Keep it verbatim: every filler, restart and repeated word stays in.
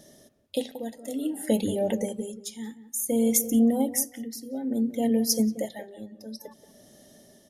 El cuartel inferior derecha se destinó exclusivamente a los enterramientos de plata.